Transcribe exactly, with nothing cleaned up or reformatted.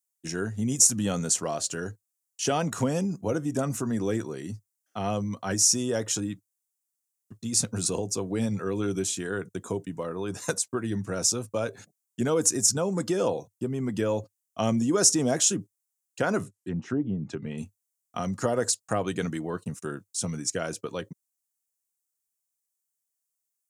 He needs to be on this roster. Sean Quinn, what have you done for me lately? Um, I see actually decent results, a win earlier this year at the Kopi Bartley. That's pretty impressive, but you know, it's it's no McGill. Give me McGill. Um, the U S team actually kind of intriguing to me. Um, Craddock's probably going to be working for some of these guys, but like